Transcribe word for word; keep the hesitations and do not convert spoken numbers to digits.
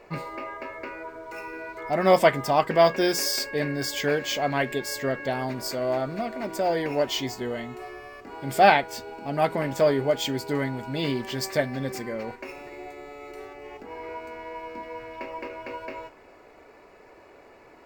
I don't know if I can talk about this in this church. I might get struck down, so I'm not going to tell you what she's doing. In fact, I'm not going to tell you what she was doing with me just ten minutes ago.